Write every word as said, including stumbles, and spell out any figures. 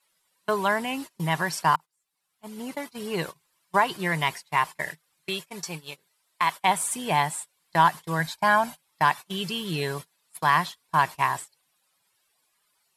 The learning never stops, and neither do you. Write your next chapter. Be continued at scs.georgetown.edu slash podcast.